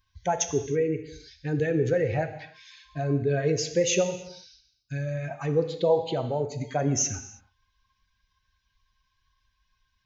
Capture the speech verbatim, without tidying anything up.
tactical training, and I'm very happy. And uh, in special, uh, I want to talk about the Carissa.